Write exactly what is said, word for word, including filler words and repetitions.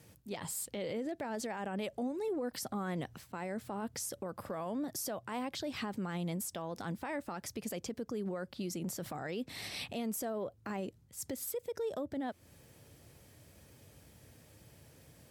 Yes, it is a browser add-on. It only works on Firefox or Chrome. So I actually have mine installed on Firefox because I typically work using Safari. And so I specifically open up